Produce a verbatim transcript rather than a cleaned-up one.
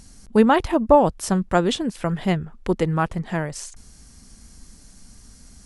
We might have bought some provisions from him, put in Martin Harris.